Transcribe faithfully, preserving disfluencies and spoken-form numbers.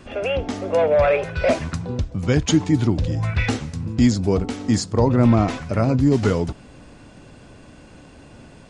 Svi govorite. Večiti drugi. Izbor iz programa Radio Beograd.